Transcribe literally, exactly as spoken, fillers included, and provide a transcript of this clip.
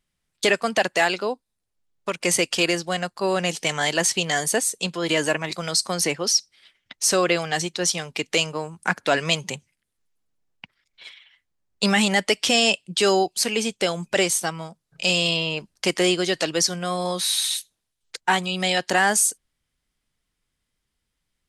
Quiero contarte algo porque sé que eres bueno con el tema de las finanzas y podrías darme algunos consejos sobre una situación que tengo actualmente. Imagínate que yo solicité un préstamo, eh, ¿qué te digo yo? Tal vez unos año y medio atrás,